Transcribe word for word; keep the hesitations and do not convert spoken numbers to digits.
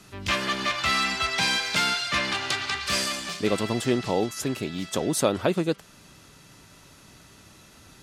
美國總統川普星期二早上喺佢嘅